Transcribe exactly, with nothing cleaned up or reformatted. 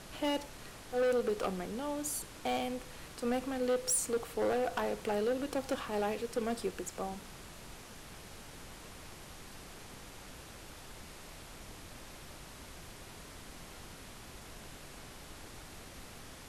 head, a little bit on my nose, and to make my lips look fuller, I apply a little bit of the highlighter to my cupid's bow.